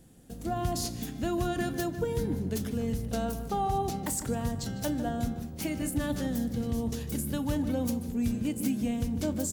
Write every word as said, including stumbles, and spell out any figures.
Brush the wood of the wind, the cliff, a fall, a scratch, a lump. It is nothing at all. It's the wind blowing free. It's the end of a